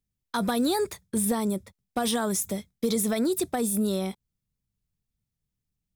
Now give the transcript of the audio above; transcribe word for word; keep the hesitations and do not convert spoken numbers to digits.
Абонент занят. Пожалуйста, перезвоните позднее.